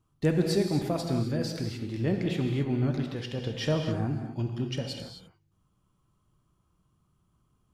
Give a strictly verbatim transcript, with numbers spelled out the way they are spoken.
Der Bezirk umfasst im Westlichen die ländliche Umgebung nördlich der Städte Cheltenham und Gloucester.